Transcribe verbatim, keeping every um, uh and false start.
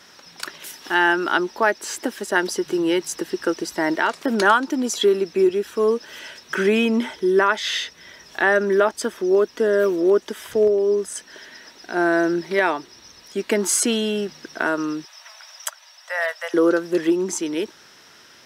Um, I'm quite stiff as I'm sitting here. It's difficult to stand up. The mountain is really beautiful, green, lush, um, lots of water, waterfalls. Um, yeah, you can see um, the, the Lord of the Rings in it.